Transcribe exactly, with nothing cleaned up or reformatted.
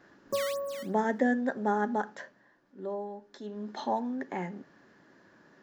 Mardan Mamat, Low Kim Pong and